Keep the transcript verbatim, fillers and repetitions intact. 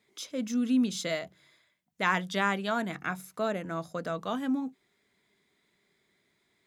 چجوری میشه در جریان افکار ناخودآگاهمون